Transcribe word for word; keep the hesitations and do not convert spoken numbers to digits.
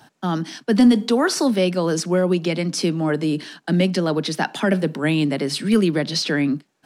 Um, but then the dorsal vagal is where we get into more the amygdala, which is that part of the brain that is really registering